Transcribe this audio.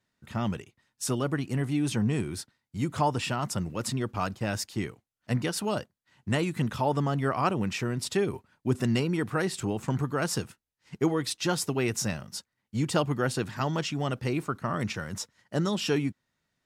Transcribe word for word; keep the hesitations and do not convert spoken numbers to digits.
comedy, celebrity interviews, or news, you call the shots on what's in your podcast queue. And guess what? Now you can call them on your auto insurance too, with the Name Your Price tool from Progressive. It works just the way it sounds. You tell Progressive how much you want to pay for car insurance, and they'll show you